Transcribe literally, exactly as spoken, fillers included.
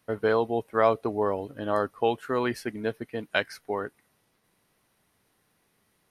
are available throughout the world and are a culturally significant export.